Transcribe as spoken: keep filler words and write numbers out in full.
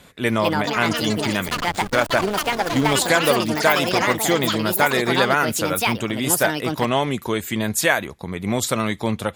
le norme anti-inquinamento. Si tratta di uno scandalo di tali proporzioni, di una tale rilevanza dal punto di vista economico e finanziario, come dimostrano i contraccolpi